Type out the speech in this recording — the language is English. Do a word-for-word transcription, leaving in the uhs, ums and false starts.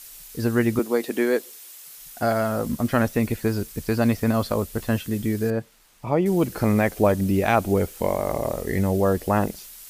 is a really good way to do it. Um, I'm trying to think if there's if there's anything else I would potentially do there. How you would connect like the ad with, uh, you know, where it lands?